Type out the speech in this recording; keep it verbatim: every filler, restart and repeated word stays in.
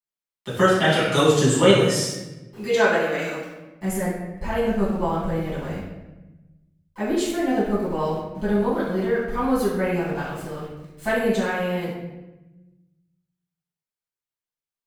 The first matchup goes to Zweilous. Good job anyway, Hope. I said, patting the Pokeball and putting it away. I reached for another Pokeball, but a moment later, Prom was already on the battlefield, fighting a giant...